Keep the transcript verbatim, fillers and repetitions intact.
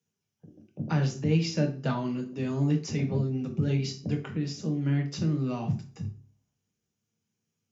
As they sat down at the only table in the place, the crystal Merton laughed.